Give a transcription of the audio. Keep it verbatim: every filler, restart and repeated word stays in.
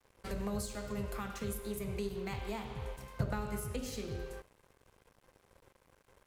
the most struggling countries isn't being met yet about this issue.